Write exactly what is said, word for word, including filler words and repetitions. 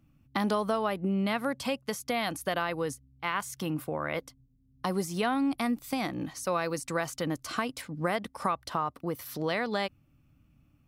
And although I'd never take the stance that I was asking for it, I was young and thin, so I was dressed in a tight red crop top with flare legs